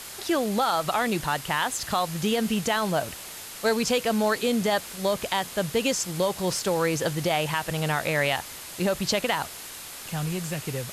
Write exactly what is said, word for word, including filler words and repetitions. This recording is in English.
You'll love our new podcast called the D M V Download, where we take a more in-depth look at the biggest local stories of the day happening in our area. We hope you check it out. County Executive